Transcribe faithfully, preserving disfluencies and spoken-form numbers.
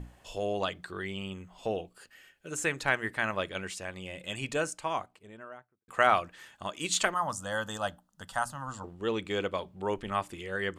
whole like green Hulk. At the same time, you're kind of like understanding it, and he does talk and interact with the crowd. Uh, each time I was there, they like the cast members were really good about roping off the area